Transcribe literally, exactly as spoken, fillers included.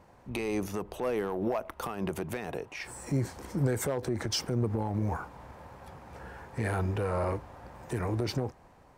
gave the player what kind of advantage? He, they felt he could spin the ball more. And, uh, you know, there's no